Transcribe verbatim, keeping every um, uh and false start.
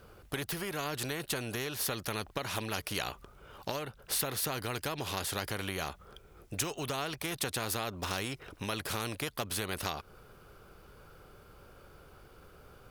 پرتھوی راج نے چندیل سلطنت پر حملہ کیا اور سرسا گڑھ کا محاصرہ کر لیا، جو اُدال کے چچا زاد بھائی ملکھان کے قبضے میں تھا۔